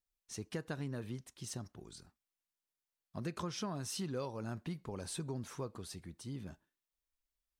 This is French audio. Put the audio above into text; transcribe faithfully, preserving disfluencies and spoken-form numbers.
C'est Katharina Witt qui s'impose. En décrochant ainsi l'or olympique pour la seconde fois consécutive,